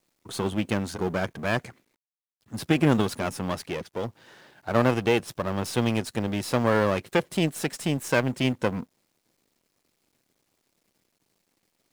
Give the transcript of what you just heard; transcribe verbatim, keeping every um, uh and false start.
So those weekends go back to back. And speaking of the Wisconsin Muskie Expo, I don't have the dates, but I'm assuming it's going to be somewhere like fifteenth, sixteenth, seventeenth of